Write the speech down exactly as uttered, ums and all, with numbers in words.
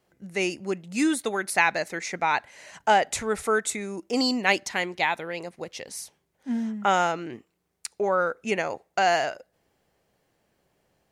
they would use the word Sabbath or Shabbat uh, to refer to any nighttime gathering of witches. Mm. Um, or, you know, uh,